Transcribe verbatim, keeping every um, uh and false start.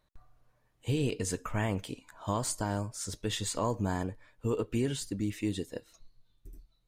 He is a cranky, hostile, suspicious old man who appears to be fugitive.